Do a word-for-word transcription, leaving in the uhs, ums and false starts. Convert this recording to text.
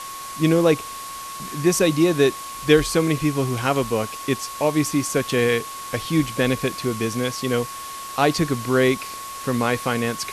You know, like this idea that there's so many people who have a book, it's obviously such a, a huge benefit to a business. You know, I took a break from my finance